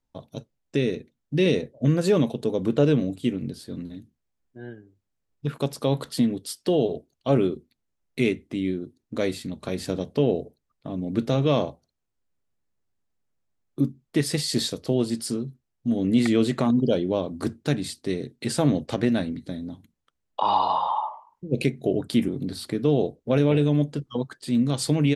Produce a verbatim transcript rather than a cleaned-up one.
ああって、で、同じようなことが豚でも起きるんですよね。うん。で、不活化ワクチンを打つと、ある A っていう外資の会社だと、あの、豚が打って接種した当日、もうにじゅうよじかんぐらいはぐったりして、餌も食べないみたいな、ああ。結構起きるんですけど、我々が持ってたワクチンがそのリ